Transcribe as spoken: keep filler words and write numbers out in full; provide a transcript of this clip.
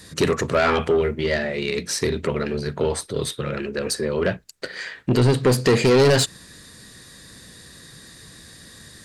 cualquier otro programa, Power B I, Excel, programas de costos, programas de avance de obra. Entonces, pues te generas